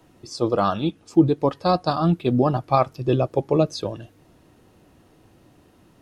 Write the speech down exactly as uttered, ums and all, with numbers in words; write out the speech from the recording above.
Ai sovrani fu deportata anche buona parte della popolazione.